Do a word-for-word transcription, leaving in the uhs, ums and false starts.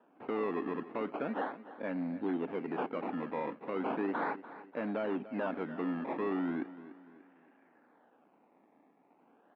got a poster, and we would have a discussion about a process, and they mounted them through